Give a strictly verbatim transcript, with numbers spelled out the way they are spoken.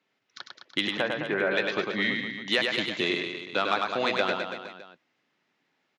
Il s'agit de la lettre U diacritée d'un macron et d'un D.